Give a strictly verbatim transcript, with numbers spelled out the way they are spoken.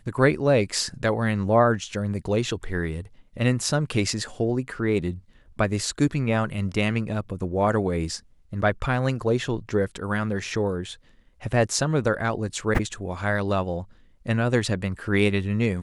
The Great Lakes that were enlarged during the glacial period, and in some cases wholly created by the scooping out and damming up of the waterways and by piling glacial drift around their shores, have had some of their outlets raised to a higher level, and others have been created anew.